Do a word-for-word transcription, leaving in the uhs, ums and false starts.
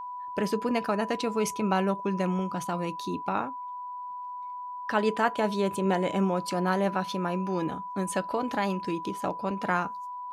presupune că odată ce voi schimba locul de muncă sau echipa, calitatea vieții mele emoționale va fi mai bună, însă contraintuitiv sau contra